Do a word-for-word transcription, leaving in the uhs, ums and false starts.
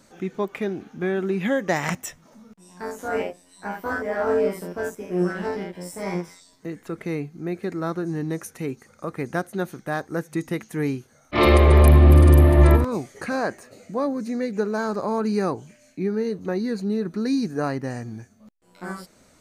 People can barely hear that. I'm sorry. I thought the audio is supposed to be one hundred percent. It's okay. Make it louder in the next take. Okay, that's enough of that. Let's do take three. Whoa, cut! Why would you make the loud audio? You made my ears near bleed by then. Um,